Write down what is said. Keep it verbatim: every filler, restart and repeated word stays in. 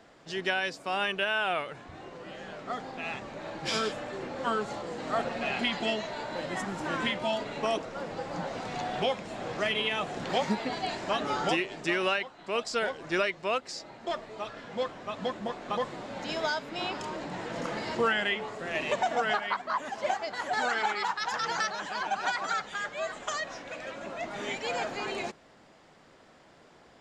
Did you guys find out? Earth, Earth, Earth, Earth, people, people, book, book, radio, book, book. Do you, do you like books or do you like books? Book, book, book, book, book, book, book. Do you love me? Pretty, pretty, pretty, pretty. He need a video.